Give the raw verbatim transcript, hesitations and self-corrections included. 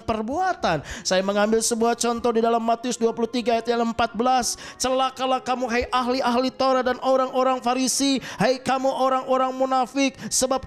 perbuatan. Saya mengambil sebuah contoh di dalam Matius dua puluh tiga ayat yang empat belas. Celakalah kamu hai ahli-ahli Taurat dan orang-orang Farisi, hai kamu orang-orang munafik, sebab